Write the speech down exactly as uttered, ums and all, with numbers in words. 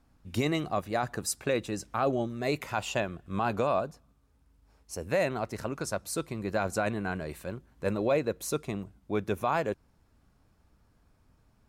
beginning of Yaakov's pledge is, I will make Hashem my God. So then, then the way the psukim were divided